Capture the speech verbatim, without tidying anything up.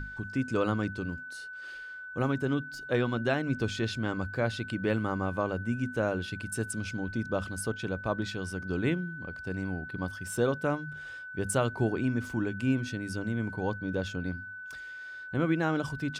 איכותית לעולם העיתונות. עולם העיתונות היום עדיין מתאושש מהמכה שקיבל מהמעבר לדיגיטל, שקיצץ משמעותית בהכנסות של הפאבלישרס הגדולים, הקטנים הוא כמעט חיסל אותם, ויצר קוראים מפולגים שניזונים ממקורות מידע שונים. עם הבינה המלאכותית